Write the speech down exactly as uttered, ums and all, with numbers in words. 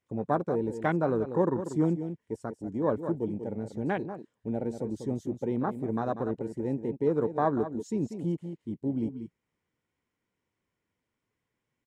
como parte del escándalo de corrupción que sacudió al fútbol internacional. Una resolución suprema firmada por el presidente Pedro Pablo Kuczynski y publicada